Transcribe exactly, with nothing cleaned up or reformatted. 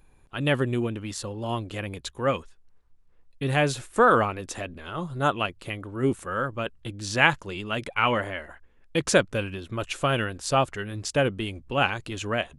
I never knew one to be so long getting its growth. It has fur on its head now, not like kangaroo fur, but exactly like our hair, except that it is much finer and softer, and instead of being black, is red.